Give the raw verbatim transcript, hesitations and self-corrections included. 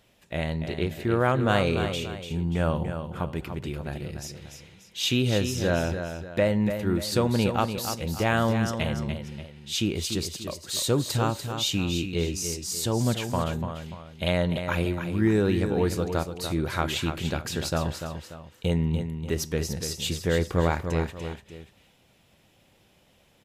And if you're around my age, you know how big of a deal that is. She has uh, been through so many ups and downs, and she is just so tough. She is so much fun, and I really have always looked up to how she conducts herself in this business. She's very proactive.